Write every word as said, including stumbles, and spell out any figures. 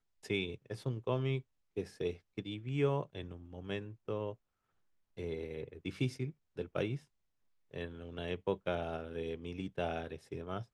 Sí, es un cómic que se escribió en un momento eh, difícil del país, en una época de militares y demás.